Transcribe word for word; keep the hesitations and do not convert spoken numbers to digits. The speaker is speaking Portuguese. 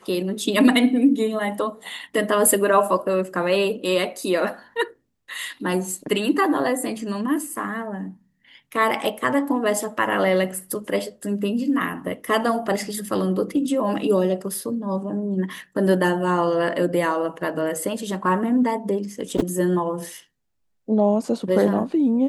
porque não tinha mais ninguém lá, então tentava segurar o foco, eu ficava, ei, ei, aqui, ó. Mas trinta adolescentes numa sala. Cara, é cada conversa paralela que tu presta, tu não entende nada. Cada um parece que está falando outro idioma. E olha que eu sou nova, menina. Quando eu dava aula, eu dei aula para adolescente, já com a mesma idade deles, eu tinha dezenove. Nossa, super Veja, novinha.